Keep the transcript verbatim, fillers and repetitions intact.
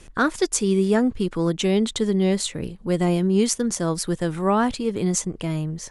After tea, the young people adjourned to the nursery, where they amused themselves with a variety of innocent games.